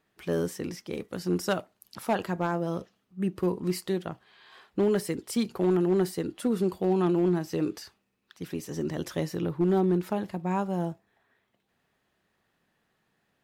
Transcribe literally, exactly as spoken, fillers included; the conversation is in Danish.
pladeselskab, og sådan, så folk har bare været, vi på, vi støtter. Nogen har sendt ti kroner, nogen har sendt tusind kroner, nogen har sendt, de fleste har sendt halvtreds eller hundrede, men folk har bare været